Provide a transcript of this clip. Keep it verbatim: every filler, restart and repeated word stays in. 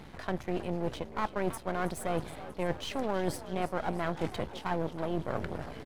country in which it operates, went on to say their chores never amounted to child labor.